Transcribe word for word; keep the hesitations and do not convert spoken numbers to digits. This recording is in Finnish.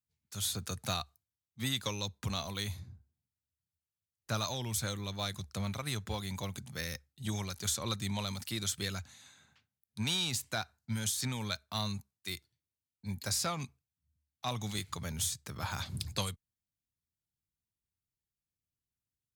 tuossa tota, viikonloppuna oli täällä Oulun seudulla vaikuttavan Radio Puokin kolmekymmentä vuotisjuhlat, jossa oltiin molemmat. Kiitos vielä niistä myös sinulle, Antti. Tässä on alkuviikko mennyt sitten vähän toi